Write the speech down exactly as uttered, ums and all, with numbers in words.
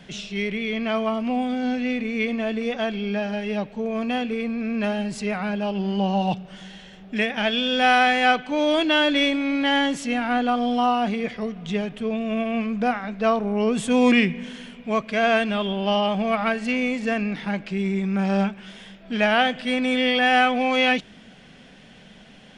مبشرين ومنذرين لئلا يكون للناس على الله لئلا يكون للناس على الله حجة بعد الرسل وكان الله عزيزا حكيما. لكن الله يشهد